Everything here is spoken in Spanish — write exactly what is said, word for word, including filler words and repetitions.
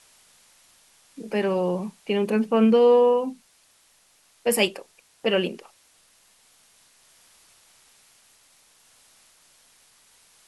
pero tiene un trasfondo pesadito, pero lindo.